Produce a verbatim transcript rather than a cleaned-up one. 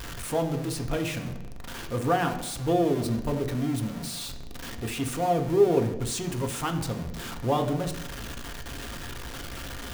from the dissipation of routs, balls and public amusements, if she fly abroad in pursuit of a phantom, while domestic